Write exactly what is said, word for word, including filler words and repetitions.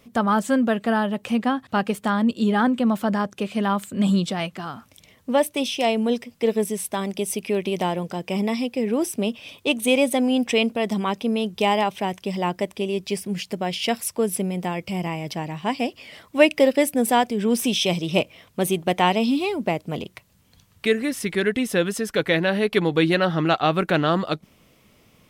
तवाज़ुन बरकरार रखेगा। पाकिस्तान ईरान के मफादात के खिलाफ नहीं जाएगा। वस्त एशियाई मुल्क किर्गिज़स्तान के सिक्योरिटी इदारों का कहना है कि रूस में एक ज़ेरे ज़मीन ट्रेन पर धमाके में ग्यारह अफराद की हलाकत के लिए जिस मुश्तबा शख्स को जिम्मेदार ठहराया जा रहा है वो एक किर्गिज़ नज़ात रूसी शहरी है। मज़ीद बता रहे हैं Ubaid Malik. Kyrgyz security services का कहना है कि मुबैना हमला आवर का नाम